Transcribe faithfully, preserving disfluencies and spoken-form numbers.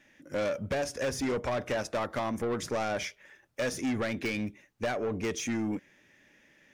uh, best.seopodcast.com forward slash SE ranking. That will get you